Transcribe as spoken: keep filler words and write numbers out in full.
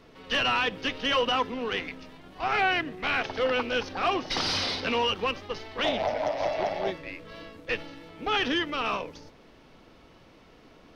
Dead-eyed, dick-heeled out in rage. I'm master in this house! Then all at once the stranger stood revealed. It's Mighty Mouse!